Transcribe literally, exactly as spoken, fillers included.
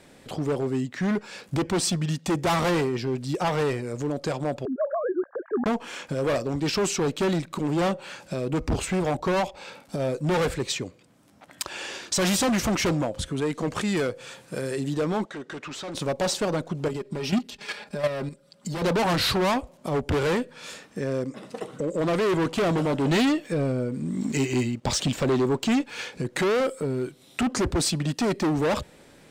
être ouvert au véhicule, des possibilités d'arrêt, je dis arrêt volontairement pour... Euh, voilà, donc des choses sur lesquelles il convient euh, de poursuivre encore euh, nos réflexions. S'agissant du fonctionnement, parce que vous avez compris euh, euh, évidemment que, que tout ça ne se va pas se faire d'un coup de baguette magique, euh, il y a d'abord un choix à opérer. Euh, on, on avait évoqué à un moment donné, euh, et, et parce qu'il fallait l'évoquer, que euh, toutes les possibilités étaient ouvertes.